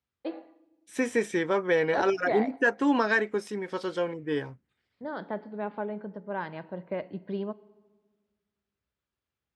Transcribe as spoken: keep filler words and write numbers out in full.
Sì, sì, sì, va bene. Allora Okay. inizia tu magari così mi faccio già un'idea. No, tanto dobbiamo farlo in contemporanea perché il primo